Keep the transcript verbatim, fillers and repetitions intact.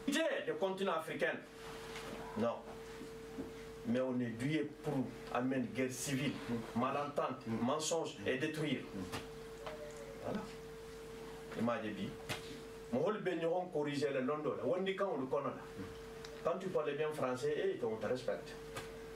Le continent africain. Non. Mais on est doué pour amener guerre civile, malentente, mensonge et détruire. Voilà. Imagine bien. Moi, je corriger le London. Quand tu parles bien français, on te respecte.